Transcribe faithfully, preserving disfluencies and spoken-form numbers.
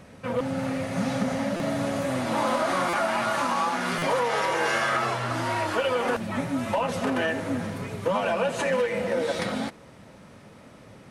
Monster Man. Right, now let's see what we can do.